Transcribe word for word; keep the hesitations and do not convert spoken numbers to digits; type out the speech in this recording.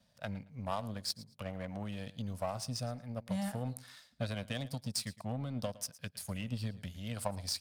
En maandelijks brengen wij mooie innovaties aan in dat platform. Ja. We zijn uiteindelijk tot iets gekomen dat het volledige beheer van geschiedenis